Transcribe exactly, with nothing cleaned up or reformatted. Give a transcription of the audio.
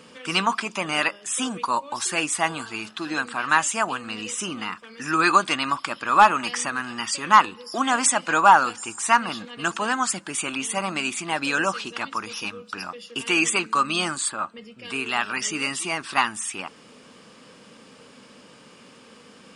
Tenemos que tener cinco o seis años de estudio en farmacia o en medicina. Luego tenemos que aprobar un examen nacional. Una vez aprobado este examen, nos podemos especializar en medicina biológica, por ejemplo. Este es el comienzo de la residencia en Francia.